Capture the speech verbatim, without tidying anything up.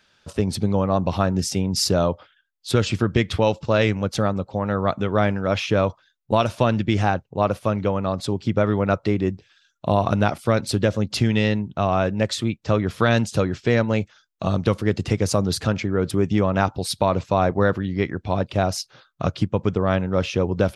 things have been going on behind the scenes. So especially for Big twelve play and what's around the corner, the Ryan Rush Show, a lot of fun to be had, a lot of fun going on. So we'll keep everyone updated uh, on that front. So definitely tune in uh, next week. Tell your friends, tell your family. Um, don't forget to take us on those country roads with you on Apple, Spotify, wherever you get your podcasts. Uh, keep up with the Ryan and Rush Show. We'll definitely